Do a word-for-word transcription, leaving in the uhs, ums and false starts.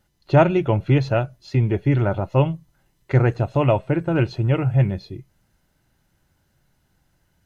Charlie confiesa, sin decir la razón, que rechazó la oferta del señor Hennessy.